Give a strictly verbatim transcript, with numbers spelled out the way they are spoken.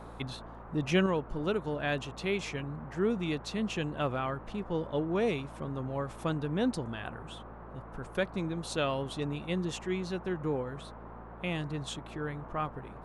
The general political agitation drew the attention of our people away from the more fundamental matters of perfecting themselves in the industries at their doors and in securing property.